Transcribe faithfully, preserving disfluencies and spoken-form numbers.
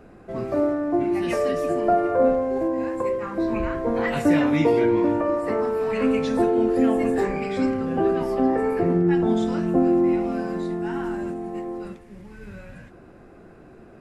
À servir vraiment. Il y a quelque chose de concret en fait. Quelque chose de concret en fait. Ça ne coûte pas grand chose, mais euh, je sais pas, peut-être pour eux.